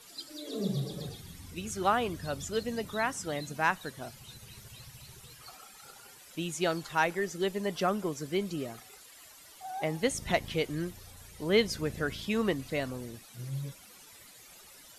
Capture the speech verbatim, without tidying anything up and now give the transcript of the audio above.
These lion cubs live in the grasslands of Africa. These young tigers live in the jungles of India. And this pet kitten lives with her human family.